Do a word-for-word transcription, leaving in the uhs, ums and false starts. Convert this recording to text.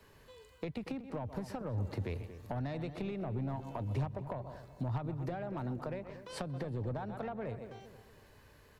एटिकी professor रहुथिबे अनाय देखिली नवीन अध्यापक महाविद्यालय मानकरे सद्य योगदान कला बेले